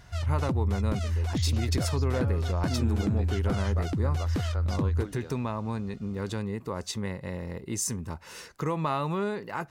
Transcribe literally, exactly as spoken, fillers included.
하다 보면은 아침 일찍 서둘러야 되죠. 아침도 못 먹고 일어나야 되고요. 어, 그 들뜬 마음은 여전히 또 아침에 에, 있습니다. 그런 마음을 약